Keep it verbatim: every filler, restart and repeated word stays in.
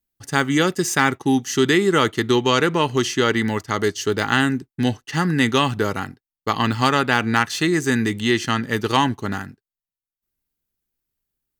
محتویات سرکوب شده ای را که دوباره با هوشیاری مرتبط شده اند محکم نگاه دارند و آنها را در نقشه زندگیشان ادغام کنند.